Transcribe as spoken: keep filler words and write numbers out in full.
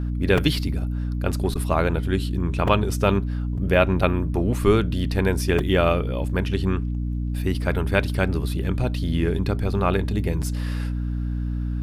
wieder wichtiger? Ganz große Frage natürlich in Klammern ist dann, werden dann Berufe, die tendenziell eher auf menschlichen Fähigkeiten und Fertigkeiten, sowas wie Empathie, interpersonale Intelligenz,